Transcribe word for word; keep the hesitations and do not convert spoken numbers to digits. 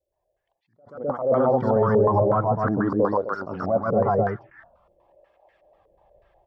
She's got high-level stories along with lots of free resources on her website.